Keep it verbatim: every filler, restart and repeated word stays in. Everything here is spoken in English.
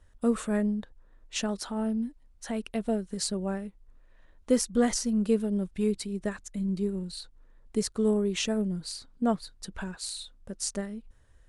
O friend, shall time take ever this away? This blessing given of beauty that endures, this glory shown us, not to pass, but stay?